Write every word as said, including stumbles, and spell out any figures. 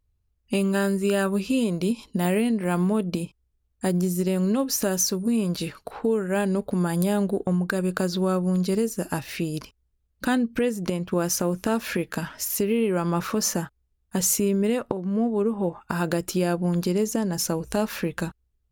Enganzi ya Buhindi Narendra Modi agizire n'obusaasi bwingi kuhurira n'okumanya ngu omugabekazi wa Bungereza afiire. Kandi President wa South Africa Cyril Ramaphosa asiimire obumwe oburiho ahagati ya Bungereza na South Africa